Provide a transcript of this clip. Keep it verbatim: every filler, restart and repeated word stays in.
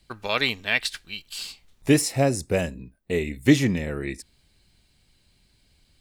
Everybody next week. This has been a Visionaries